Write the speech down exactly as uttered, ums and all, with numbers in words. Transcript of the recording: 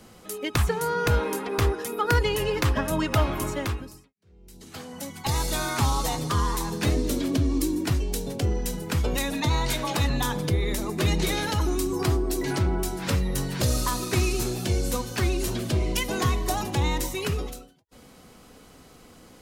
It's so funny how we both said this. After all that I've been through, there's magic when I'm here with you. I feel so free, it's like a fantasy.